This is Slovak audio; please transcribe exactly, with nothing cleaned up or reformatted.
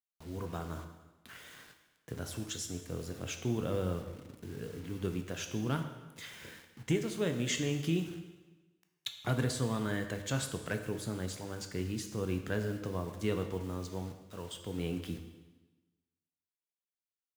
Urbana, teda súčasníka Jozefa Štúra, Ľudovíta Štúra. Tieto svoje myšlienky, adresované tak často prekrúsanej slovenskej histórii, prezentoval v diele pod názvom Rozpomienky.